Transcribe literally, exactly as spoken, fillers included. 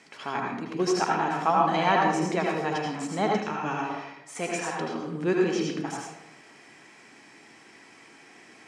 Fragen. Die Brüste einer Frau, naja, die sind ja vielleicht ganz nett, aber Sex hat doch wirklich mit was